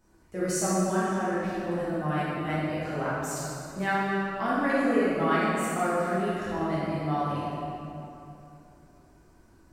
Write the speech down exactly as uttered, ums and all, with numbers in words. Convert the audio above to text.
There were some one hundred people in the mine when it collapsed. Now, unregulated mines are pretty common in Mali.